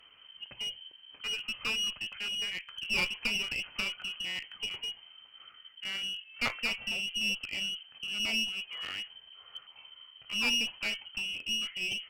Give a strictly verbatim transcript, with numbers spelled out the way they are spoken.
And that just moved into the number array. And then the space on the interface